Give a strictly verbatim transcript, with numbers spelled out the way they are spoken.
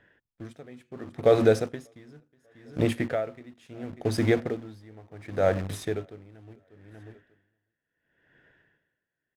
Justamente por, por causa dessa pesquisa, identificaram que ele tinha, conseguia produzir uma quantidade de serotonina muito, muito